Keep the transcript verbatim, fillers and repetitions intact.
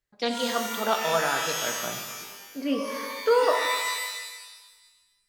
ताकि हम थोड़ा और आगे बढ़ पाएँ। जी, तो